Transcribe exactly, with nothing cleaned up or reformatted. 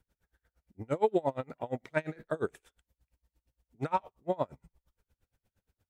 No one on planet Earth, not one,